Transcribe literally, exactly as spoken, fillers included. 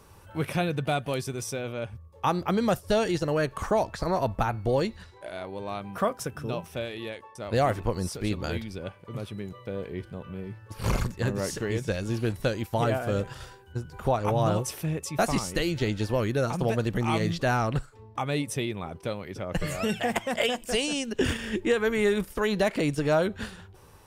We're kind of the bad boys of the server. I'm I'm in my thirties and I wear Crocs. I'm not a bad boy. Uh, well, I'm Crocs are cool. Not thirty yet. They are if you put me in speed mode. Loser. Imagine being thirty, not me. Yeah, right, he says he's been thirty-five yeah, for yeah. quite a I'm while. Not thirty-five. That's his stage age as well. You know, that's I'm the one where they bring the I'm, age down. I'm eighteen, lad. Don't know what you're talking about. eighteen? Yeah, maybe three decades ago.